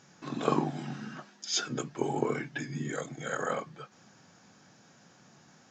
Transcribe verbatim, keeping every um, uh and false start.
"Alone," said the boy to the young Arab.